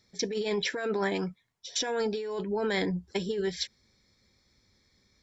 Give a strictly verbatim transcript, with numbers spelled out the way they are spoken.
to begin trembling, showing the old woman that he was